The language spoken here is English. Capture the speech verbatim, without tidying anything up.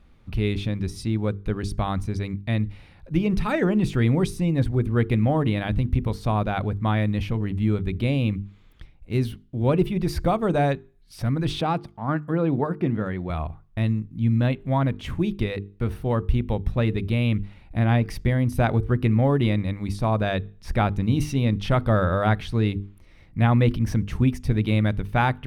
to see what the response is, and, and the entire industry, and we're seeing this with Rick and Morty, and I think people saw that with my initial review of the game, is what if you discover that some of the shots aren't really working very well, and you might want to tweak it before people play the game. And I experienced that with Rick and Morty, and, and we saw that Scott Danesi and Chuck are, are actually now making some tweaks to the game at the factory